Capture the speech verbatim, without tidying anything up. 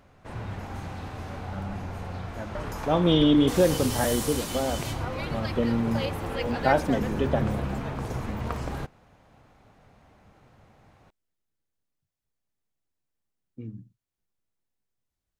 แล้วมีมีเพื่อนคนไทยที่แบบว่าเป็นคลาสเมทอยู่ด้วยกันอืม